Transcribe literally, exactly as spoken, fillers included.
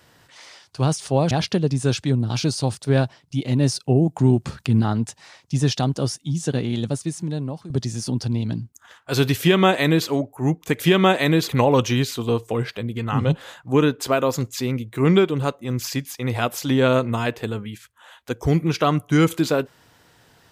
Du hast vor Hersteller dieser Spionagesoftware die N S O Group genannt. Diese stammt aus Israel. Was wissen wir denn noch über dieses Unternehmen? Also die Firma N S O Group, die Firma N S Technologies, oder vollständige Name, mhm. wurde zweitausendzehn gegründet und hat ihren Sitz in Herzliya nahe Tel Aviv. Der Kundenstamm dürfte seit